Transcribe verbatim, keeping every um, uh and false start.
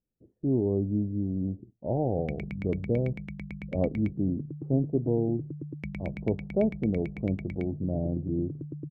sure you use all the best, uh, you see, principles, uh, professional principles, mind you,